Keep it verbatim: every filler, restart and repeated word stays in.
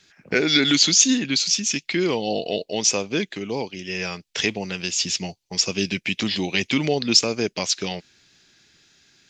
Euh, Le, le souci, le souci, c'est que on, on- on savait que l'or, il est un très bon investissement. On savait depuis toujours, et tout le monde le savait parce qu'on